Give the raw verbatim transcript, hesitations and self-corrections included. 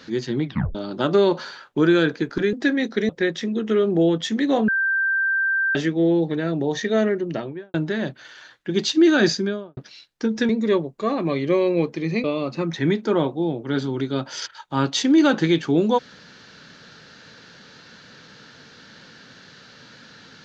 그게 재밌겠다. 나도 우리가 이렇게 그림 때문에 그림 때 친구들은 뭐 취미가 없 가지고 그냥 뭐 시간을 좀 낭비하는데 이렇게 취미가 있으면 틈틈이 그려 볼까? 막 이런 것들이 생기니까 참 재밌더라고. 그래서 우리가 아, 취미가 되게 좋은 거